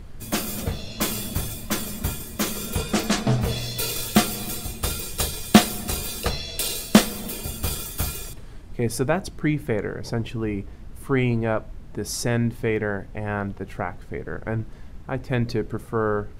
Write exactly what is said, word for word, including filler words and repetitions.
Okay, so that's pre-fader, essentially freeing up the send fader and the track fader. And I tend to prefer